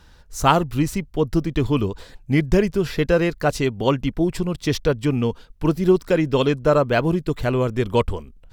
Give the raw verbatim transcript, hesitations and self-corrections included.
Serve receive পদ্ধতিটি হল, নির্ধারিত সেটারের কাছে বলটি পৌঁছনোর চেষ্টার জন্য প্রতিরোধকারী দলের দ্বারা ব্যবহৃত খেলোয়াড়দের গঠন।